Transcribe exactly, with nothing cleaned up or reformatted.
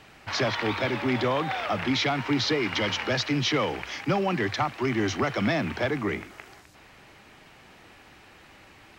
Successful pedigree dog, a Bichon Frise judged best in show. No wonder top breeders recommend pedigree.